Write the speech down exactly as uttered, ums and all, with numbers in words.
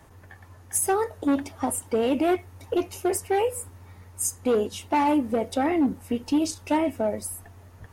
Soon it hosted its first race, staged by veteran British drivers.